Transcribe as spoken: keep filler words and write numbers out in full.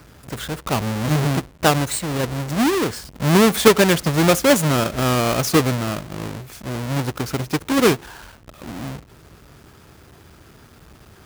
бывшая в Камне, может быть, там и все и объединилось? Ну, все, конечно, взаимосвязано, особенно музыка с архитектурой.